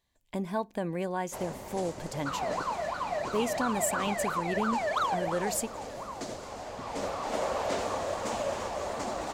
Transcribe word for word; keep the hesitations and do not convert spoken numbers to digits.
and help them realize their full potential. Based on the science of reading, our literacy